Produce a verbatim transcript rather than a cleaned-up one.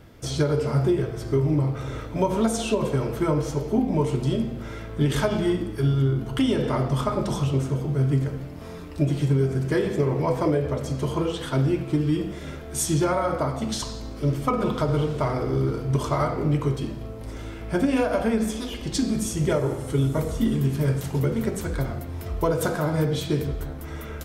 السجلات العاديه باسكو هما هما في بلاصه الشوا فيهم فيهم ثقوب موجودين اللي يخلي البقيه تاع الدخان تخرج من الثقوب هذيك. انت كي تبدا تتكيف نورمالمون ثما بارتي تخرج يخليك اللي السيجاره تعطيكش فرد القدر تاع الدخان والنيكوتين. هذايا غير صحيح كي تشد السيجارو في البارتي اللي فيها الثقوب هذيك تسكرها ولا تسكر عليها بشفافك.